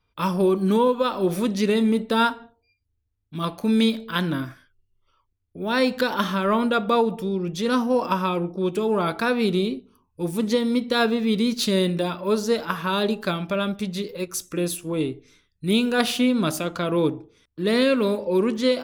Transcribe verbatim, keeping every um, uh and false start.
aho nooba ovugire mita makumi ana. Wahika aha roundabout rugiraho aha ruguuto rwa kabiri ovugire mita bibiri kyenda oze ahari Kampala Mpigi Expressway ningashi Masaka Road. Leero orugye